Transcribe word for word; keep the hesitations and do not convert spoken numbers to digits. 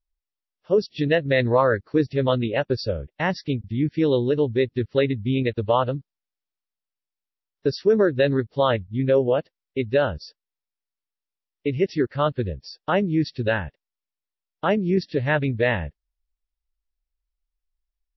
Host Jeanette Manrara quizzed him on the episode, asking, "Do you feel a little bit deflated being at the bottom?" The swimmer then replied, "You know what? It does. It hits your confidence. I'm used to that. I'm used to having bad